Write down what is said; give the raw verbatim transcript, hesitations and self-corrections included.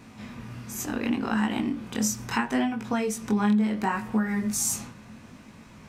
So we're gonna go ahead and just pat that into place, blend it backwards.